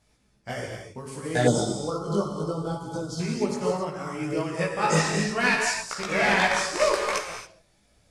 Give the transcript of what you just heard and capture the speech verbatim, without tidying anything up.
Hey, we're free. Hey. We're going back to Tennessee. What's going on? How are you going hip hop? Congrats. Congrats.